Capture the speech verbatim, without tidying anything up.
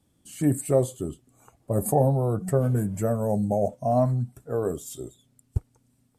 Chief Justice by former Attorney General Mohan Parasys.